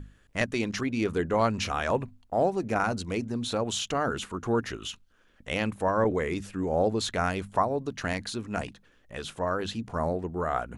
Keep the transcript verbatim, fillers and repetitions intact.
At the entreaty of their dawn-child, all the gods made themselves stars for torches, and far away through all the sky followed the tracks of night, as far as he prowled abroad.